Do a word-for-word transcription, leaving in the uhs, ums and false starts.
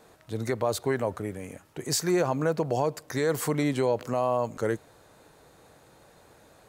जिनके पास कोई नौकरी नहीं है। तो इसलिए हमने तो बहुत केयरफुली जो अपना करेक्ट